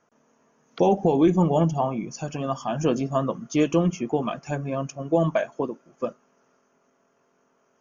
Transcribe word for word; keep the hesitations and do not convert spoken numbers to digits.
包括威凤广场与蔡正阳的寒舍集团等皆争取购买太平洋崇光百货的股份。